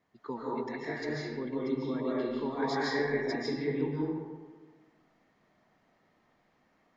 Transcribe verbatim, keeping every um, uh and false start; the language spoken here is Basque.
eta krisi politikoarekiko haserrea aitzitzen du.